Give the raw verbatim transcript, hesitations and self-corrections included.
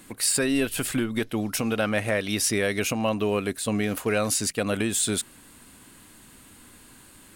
och säger ett förfluget ord som det där med helgseger som man då liksom i en forensisk analys